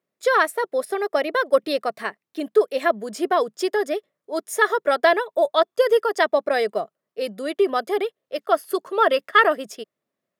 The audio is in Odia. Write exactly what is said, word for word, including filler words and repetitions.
ଉଚ୍ଚ ଆଶା ପୋଷଣ କରିବା ଗୋଟିଏ କଥା, କିନ୍ତୁ ଏହା ବୁଝିବା ଉଚିତ ଯେ ଉତ୍ସାହ ପ୍ରଦାନ ଓ ଅତ୍ୟଧିକ ଚାପ ପ୍ରୟୋଗ, ଏ ଦୁଇଟି ମଧ୍ୟରେ ଏକ ସୂକ୍ଷ୍ମ ରେଖା ରହିଛି।